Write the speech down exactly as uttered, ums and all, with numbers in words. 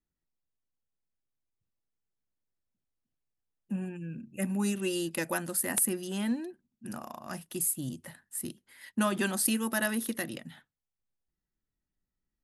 Mm, es muy rica cuando se hace bien. No, exquisita, sí. No, yo no sirvo para vegetariana.